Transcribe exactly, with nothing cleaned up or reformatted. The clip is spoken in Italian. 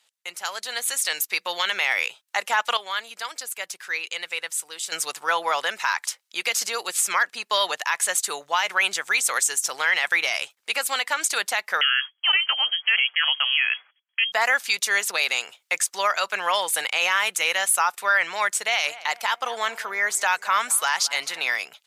Intelligent assistants people want to marry. At Capital One, you don't just get to create innovative solutions with real-world impact. You get to do it with smart people with access to a wide range of resources to learn every day. Because when it comes to a tech career, better future is waiting. Explore open roles in A I, data, software, and more today at capital one careers dot com slash engineering.